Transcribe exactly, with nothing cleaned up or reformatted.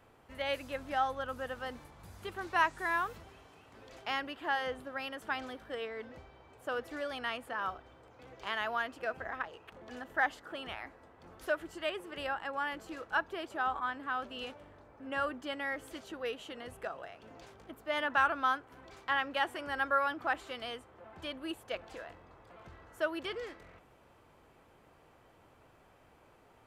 Today to give y'all a little bit of a different background, and because the rain is finally cleared, so it's really nice out, and I wanted to go for a hike in the fresh, clean air. So for today's video, I wanted to update y'all on how the no dinner situation is going. It's been about a month, and I'm guessing the number one question is, did we stick to it? So we didn't